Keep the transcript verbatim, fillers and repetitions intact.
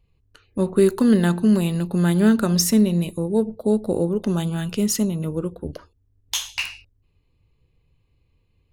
Okw'ikumi na kumwe nikumanywa nka Museenene oba obukooko oburikumanywa nk'ensenene burikugwa.